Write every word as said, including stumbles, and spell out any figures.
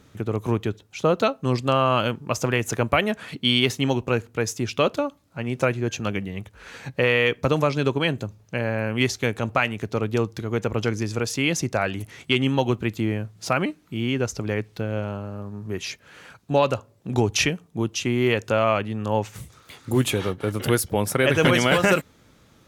который крутит что-то, нужно оставляется компания, и если не могут провести что-то, они тратят очень много денег. Э, потом важные документы. Э, есть компании, которые делают какой-то проект здесь в России, с Италии, и они могут прийти сами и доставляют э, вещи. Мода. Gucci. Gucci — это один из... Gucci — это, это твой спонсор, я это так понимаю. Спонсор.